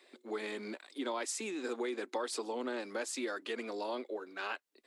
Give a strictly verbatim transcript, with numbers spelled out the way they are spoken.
when, you know, I see the way that Barcelona and Messi are getting along or not,